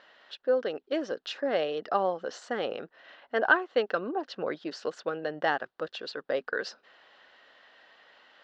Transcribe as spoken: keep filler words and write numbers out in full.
Building is a trade, all the same, and I think a much more useless one than that of butchers or bakers.